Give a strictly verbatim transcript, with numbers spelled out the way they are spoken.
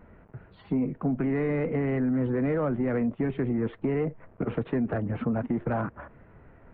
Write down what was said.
Sí, cumpliré el mes de enero, al día veintiocho, si Dios quiere, los ochenta años, una cifra